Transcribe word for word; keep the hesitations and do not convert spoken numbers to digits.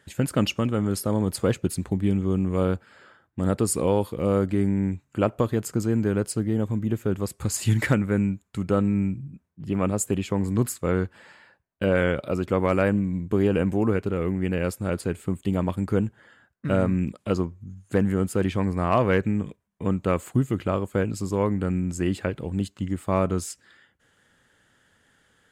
Ich fände es ganz spannend, wenn wir es da mal mit zwei Spitzen probieren würden, weil man hat es auch äh, gegen Gladbach jetzt gesehen, der letzte Gegner von Bielefeld, was passieren kann, wenn du dann jemanden hast, der die Chancen nutzt, weil äh, also ich glaube, allein Breel Embolo hätte da irgendwie in der ersten Halbzeit fünf Dinger machen können. Mhm. Ähm, also wenn wir uns da die Chancen erarbeiten und da früh für klare Verhältnisse sorgen, dann sehe ich halt auch nicht die Gefahr, dass